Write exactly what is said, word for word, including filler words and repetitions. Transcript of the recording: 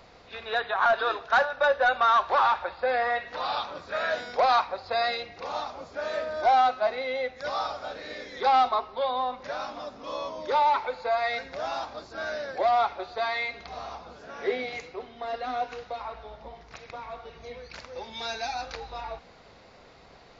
يجعل القلب دما وحسين وحسين وحسين وحسين يا غريب يا غريب يا مظلوم يا مظلوم يا حسين يا حسين وحسين إيه ثم لاذ بعضهم في بعضهم ثم لاذ بعض